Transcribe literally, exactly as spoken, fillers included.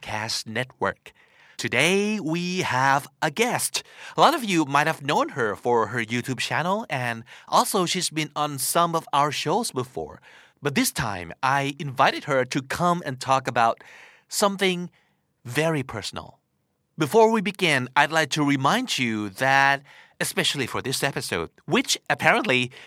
Podcast Network. Today we have a guest. A lot of you might have known her for her YouTube channel, and also she's been on some of our shows before. But this time I invited her to come and talk about something very personal. Before we begin, I'd like to remind you that, especially for this episode, which apparently